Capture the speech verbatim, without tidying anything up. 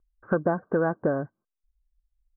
for Best Director.